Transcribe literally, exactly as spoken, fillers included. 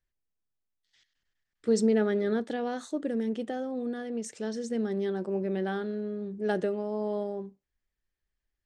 Pues mira, mañana trabajo, pero me han quitado una de mis clases de mañana, como que me la han la tengo